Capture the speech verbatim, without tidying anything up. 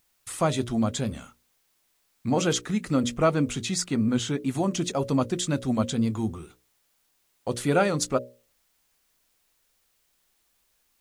W fazie tłumaczenia. Możesz kliknąć prawym przyciskiem myszy i włączyć automatyczne tłumaczenie Google. Otwierając platformę